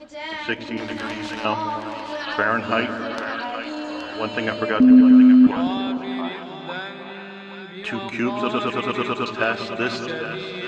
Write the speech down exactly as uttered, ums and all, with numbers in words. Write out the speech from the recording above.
sixteen degrees Fahrenheit. One thing I forgot to do. Two cubes of test this.